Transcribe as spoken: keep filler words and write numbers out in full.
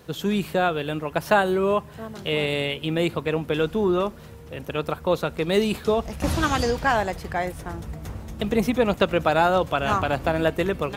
su hija, Belén Rocasalvo, eh, y me dijo que era un pelotudo, entre otras cosas que me dijo. Es que es una maleducada la chica esa. En principio no está preparado para, no. para estar en la tele porque